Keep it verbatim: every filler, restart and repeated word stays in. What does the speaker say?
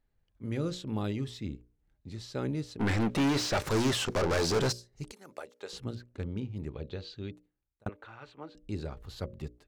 مےٚ ٲس مایوسی زِ سٲنِس محنتی صفٲیی سپروائزرس ہیٚکہِ نہٕ بجٹس منٛز کمی ہٕنٛدِ وجہ سۭتۍ تنخواہس منٛز اضافہٕ سپدِتھ۔